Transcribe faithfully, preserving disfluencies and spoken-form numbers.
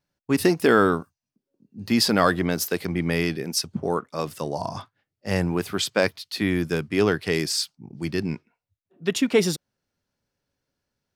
We think there are decent arguments that can be made in support of the law. And with respect to the Beeler case, we didn't. The two cases